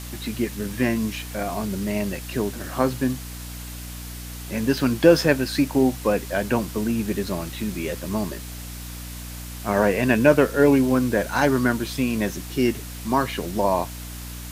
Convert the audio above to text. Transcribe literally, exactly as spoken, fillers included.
to get revenge uh, on the man that killed her husband. And this one does have a sequel, but I don't believe it is on Tubi at the moment. Alright, and another early one that I remember seeing as a kid, Martial Law.